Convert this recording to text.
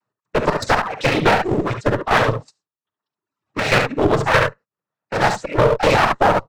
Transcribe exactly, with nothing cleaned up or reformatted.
The first time I came back, we went to the finals. Man, what was that? And I said, oh, hey, I thought